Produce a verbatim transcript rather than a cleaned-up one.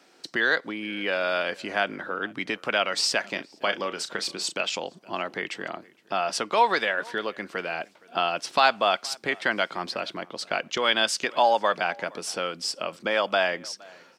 spirit, we, uh, if you hadn't heard, we did put out our second White Lotus Christmas special on our Patreon. Uh, so go over there if you're looking for that. Uh, it's five bucks, patreon.com slash Michael Scott. Join us, get all of our back episodes of Mailbags,